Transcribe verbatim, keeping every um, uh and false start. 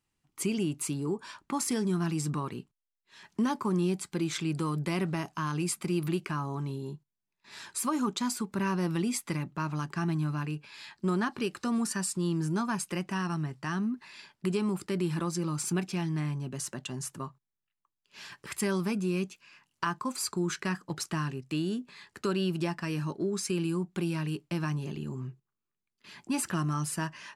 Cilíciu posilňovali zbory. Nakoniec prišli do Derbe a Lystry v Likaónii. Svojho času práve v Lystre Pavla kameňovali, no napriek tomu sa s ním znova stretávame tam, kde mu vtedy hrozilo smrteľné nebezpečenstvo. Chcel vedieť, ako v skúškach obstáli tí, ktorí vďaka jeho úsiliu prijali evanjelium. Nesklamal sa,